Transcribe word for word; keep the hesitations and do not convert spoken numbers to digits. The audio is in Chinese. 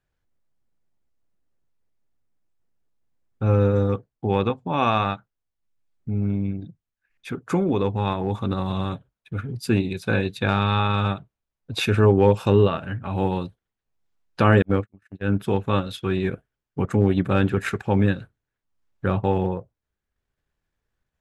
呃，我的话，嗯，就中午的话，我可能就是自己在家，其实我很懒，然后当然也没有什么时间做饭，所以我中午一般就吃泡面，然后